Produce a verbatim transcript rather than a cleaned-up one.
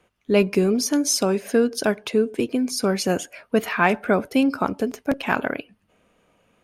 Legumes and soy foods are two vegan sources with high protein content per calorie.